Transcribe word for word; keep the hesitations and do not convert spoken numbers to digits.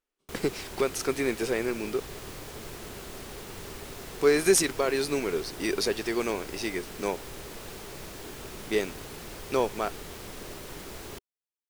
¿Cuántos continentes hay en el mundo? Puedes decir varios números. Y, o sea, yo te digo no y sigues. No. Bien. No, ma.